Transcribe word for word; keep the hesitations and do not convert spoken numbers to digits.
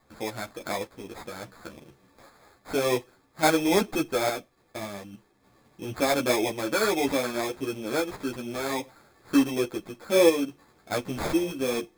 we'll have to allocate a vaccine. So having looked at that, um, and thought about what my variables are and allocated in the registers, and now through to look at the code, I can see that